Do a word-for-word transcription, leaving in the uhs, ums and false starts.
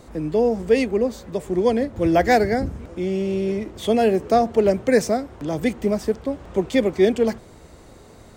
en dos vehículos, dos furgones, con la carga, y son alertados por la empresa, las víctimas, ¿cierto? ¿Por qué? Porque dentro de las